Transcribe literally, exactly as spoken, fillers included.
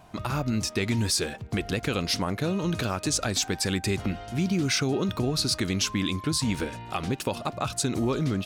Abend der Genüsse mit leckeren Schmankerln und gratis Eisspezialitäten, Videoshow und großes Gewinnspiel inklusive. Am Mittwoch ab achtzehn Uhr im München